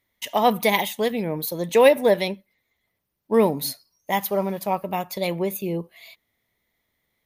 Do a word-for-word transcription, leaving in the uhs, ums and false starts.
of Dash Living Rooms. So the joy of living rooms. That's what I'm going to talk about today with you.